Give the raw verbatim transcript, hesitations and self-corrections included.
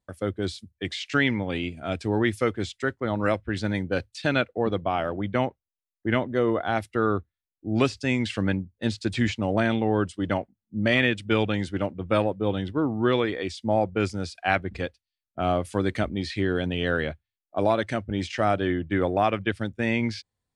our focus extremely uh, to where we focus strictly on representing the tenant or the buyer. We don't we don't go after listings from in, institutional landlords. We don't manage buildings. We don't develop buildings. We're really a small business advocate uh, for the companies here in the area. A lot of companies try to do a lot of different things.